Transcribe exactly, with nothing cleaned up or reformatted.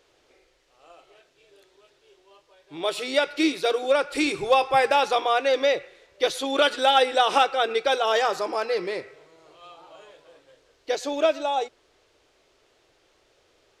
मशीयत की जरूरत थी, हुआ पैदा जमाने में कि सूरज ला इलाहा का निकल आया जमाने में, कि सूरज ला